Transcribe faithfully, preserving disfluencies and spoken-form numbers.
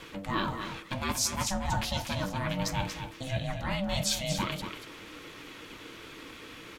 No, and that's that's a real key thing of learning is that your, your brain needs feedback.